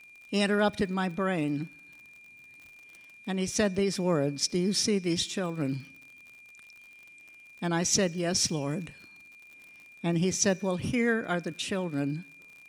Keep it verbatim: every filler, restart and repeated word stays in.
He interrupted my brain, and he said these words, "Do you see these children?" And I said, "Yes, Lord." And he said, "Well, here are the children